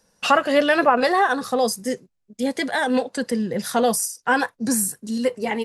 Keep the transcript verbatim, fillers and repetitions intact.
حركة غير اللي انا بعملها، انا خلاص دي, دي هتبقى نقطة ال- الخلاص. انا بز ل- يعني